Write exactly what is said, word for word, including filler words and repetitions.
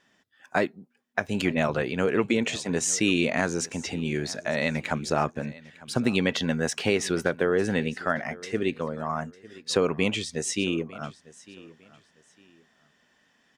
I I think you nailed it. You know, it'll be interesting to see as this continues a- and it comes up. And something you mentioned in this case was that there isn't any current activity going on. So it'll be interesting to see. Um,